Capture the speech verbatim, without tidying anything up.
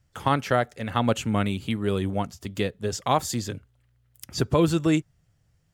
contract and how much money he really wants to get this offseason. Supposedly,